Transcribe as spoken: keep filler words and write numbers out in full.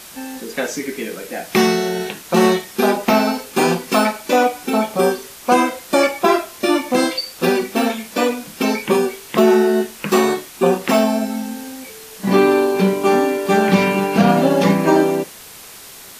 So it's kind of syncopated like that.